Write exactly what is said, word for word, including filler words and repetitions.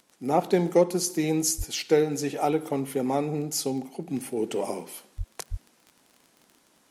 Nach dem Gottesdienst stellen sich alle Konfirmanden zum Gruppenfoto auf.